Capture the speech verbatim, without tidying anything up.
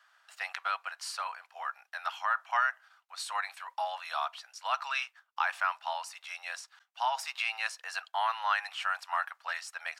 to think about, but it's so important. And the hard part was sorting through all the options. Luckily, I found Policy Genius. Policy Genius is an online insurance marketplace that makes